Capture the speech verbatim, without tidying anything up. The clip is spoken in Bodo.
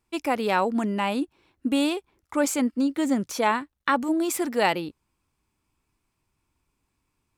बेकारियाव मोन्नाय बे क्रइसेन्टनि गोजोंथिया आबुङै सोरगोआरि।